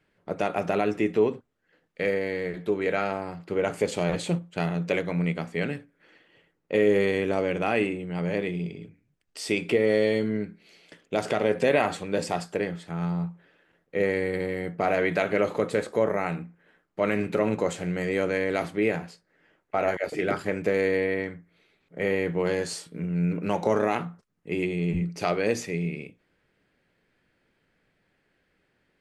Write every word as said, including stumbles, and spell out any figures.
a tal, a tal altitud eh, tuviera, tuviera acceso a eso, o sea, telecomunicaciones. Eh, la verdad, y a ver, y sí que mm, las carreteras son un desastre, o sea, eh, para evitar que los coches corran, ponen troncos en medio de las vías para que así la gente eh, pues mm, no corra y, ¿sabes? Y